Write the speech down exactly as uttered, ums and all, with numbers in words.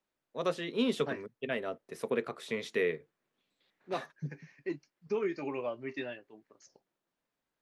私飲食向いてないなってそこで確信して、はい、えどういうところが向いてないなと思ったんですか？